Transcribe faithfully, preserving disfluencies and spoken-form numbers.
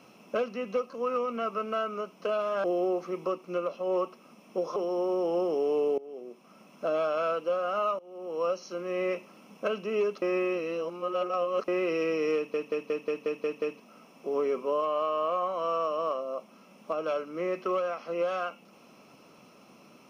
الجدك عيون ابن متاع في بطن الحوت وخو هذا هو اسمي الديتي من الأغيد ويبا على الميت ويحيى